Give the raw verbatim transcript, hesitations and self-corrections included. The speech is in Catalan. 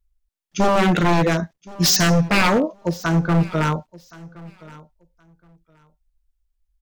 juny enrere, i Sant Pau, el fang que em plau.